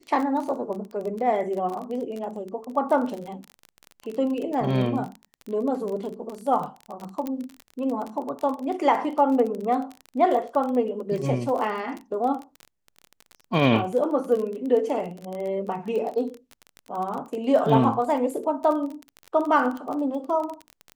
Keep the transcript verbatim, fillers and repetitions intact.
chắc chắn là nó sẽ phải có một cái vấn đề gì đó. Ví dụ như là thầy cô không quan tâm chẳng hạn. Thì tôi nghĩ là nếu Ừ. mà nếu mà dù thầy cô có giỏi hoặc là không, nhưng mà họ không quan tâm, nhất là khi con mình nhá, nhất là con mình là một đứa trẻ Ừ. châu Á, đúng không? Ừ. Ở giữa một rừng những đứa trẻ ờ, bản địa đi, đó thì liệu là họ Ừ. có dành cái sự quan tâm công bằng cho con mình hay không?